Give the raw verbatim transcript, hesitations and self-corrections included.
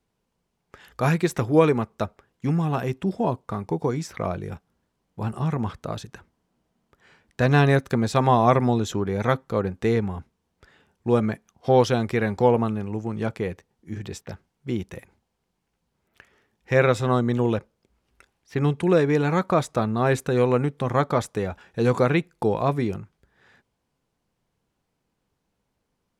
Kaikesta huolimatta Jumala ei tuhoakaan koko Israelia, vaan armahtaa sitä. Tänään jatkamme samaa armollisuuden ja rakkauden teemaa. Luemme Hosean kirjan kolmannen luvun jakeet yhdestä viiteen. Herra sanoi minulle, sinun tulee vielä rakastaa naista, jolla nyt on rakastaja ja joka rikkoo avion.